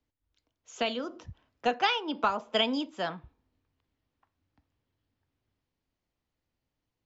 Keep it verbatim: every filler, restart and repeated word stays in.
салют какая непал станица